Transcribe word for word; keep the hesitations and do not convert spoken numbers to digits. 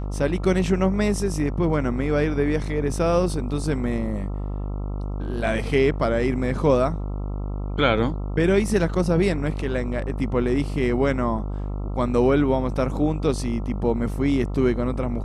salí con ella unos meses y después, bueno, me iba a ir de viaje egresados, entonces me la dejé para irme de joda. Claro. Pero hice las cosas bien, no es que la enga... tipo le dije, bueno, cuando vuelvo vamos a estar juntos y tipo me fui y estuve con otras mujeres.